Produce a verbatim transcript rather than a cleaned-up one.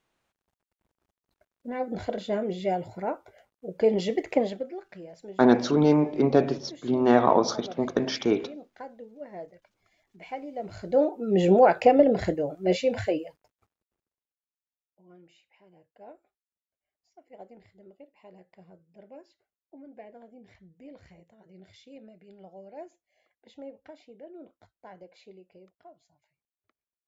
نعاود نخرجها من الجهه الاخرى وكنجبد كنجبد القياس Eine zunehmend interdisziplinäre Ausrichtung entsteht. نقاد هو هذاك بحال الا مخدوم مجموع كامل مخدوم ماشي مخيط ونمشي بحال هكا صافي غادي نخدم غير بحال هكا هاد الضربات ومن بعد غادي نخبي الخيط غادي نخشيه ما بين الغراز باش ما يبقاش يبان ونقطع داكشي اللي كيبقى وصافي